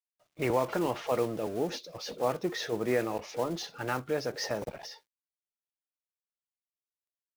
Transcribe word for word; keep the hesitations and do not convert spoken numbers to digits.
Igual que en el Fòrum d'August, els pòrtics s'obrien al fons en àmplies exedres.